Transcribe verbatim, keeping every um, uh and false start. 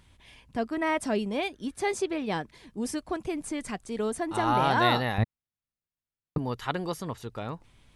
더구나 저희는 이천십일 년 우수 콘텐츠 잡지로 선정되어 아, 네네. 뭐 다른 것은 없을까요?